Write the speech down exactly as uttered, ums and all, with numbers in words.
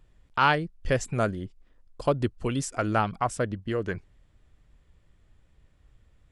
I, personally, caught the police alarm outside the building.